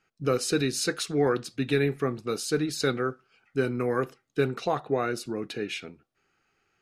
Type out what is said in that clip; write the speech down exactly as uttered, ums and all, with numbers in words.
The city's six wards beginning from the city center, then north, then clockwise rotation.